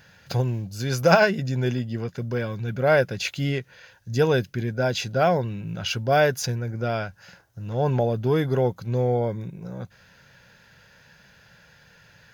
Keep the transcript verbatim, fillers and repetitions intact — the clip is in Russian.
Он звезда единой лиги ВТБ, он набирает очки, делает передачи, да, он ошибается иногда, но он молодой игрок, но